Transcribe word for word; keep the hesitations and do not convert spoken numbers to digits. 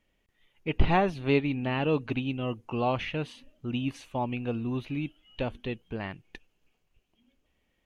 It has very narrow green or glaucous leaves forming a loosely tufted plant.